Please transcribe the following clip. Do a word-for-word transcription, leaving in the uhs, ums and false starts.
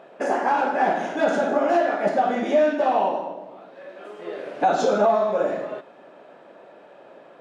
Sacarte de ese problema que está viviendo. A su nombre.